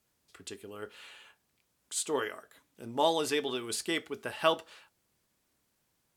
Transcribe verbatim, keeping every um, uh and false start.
particular story arc. And Maul is able to escape with the help